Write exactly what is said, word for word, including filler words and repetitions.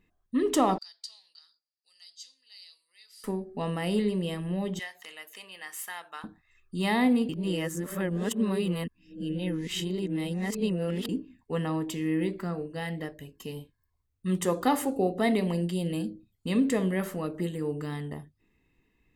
Mto wa Katonga una jumla ya urefu wa maili mia moja thelathini na saba, yaani ni moja unaotiririka Uganda pekee. Mto Kafu kwa upande mwingine ni mto mrefu wa pili Uganda.